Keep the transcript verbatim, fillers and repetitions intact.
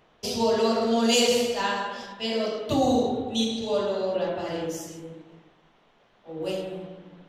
Su olor molesta, pero tú ni tu olor aparece. O bueno,